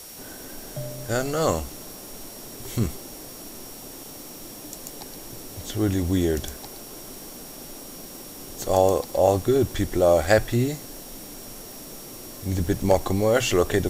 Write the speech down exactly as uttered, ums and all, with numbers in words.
I don't know. Hmm. It's really weird. It's all all good. People are happy. Need a bit more commercial. Okay, the